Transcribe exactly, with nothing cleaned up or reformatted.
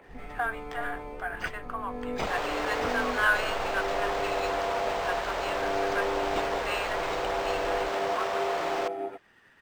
Ahorita, para hacer como que salir de una vez y no tener que vivir tanto miedo, ¿verdad?